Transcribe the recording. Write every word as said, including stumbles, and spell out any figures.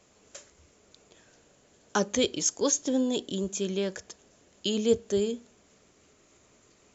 а ты искусственный интеллект или ты